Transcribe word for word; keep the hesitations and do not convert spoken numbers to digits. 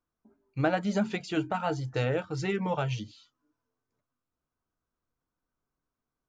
Maladies infectieuses parasitaires et hémorragies.